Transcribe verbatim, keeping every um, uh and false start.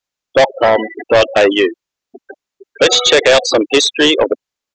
dot com dot a u. Let's check out some history of the